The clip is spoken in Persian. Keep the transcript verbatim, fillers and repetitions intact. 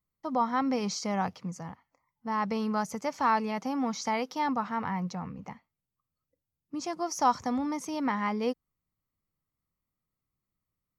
رو با هم به اشتراک میذارن و به این واسطه فعالیت‌های مشترکی هم با هم انجام میدن. میشه گفت ساختمون مثل یه محله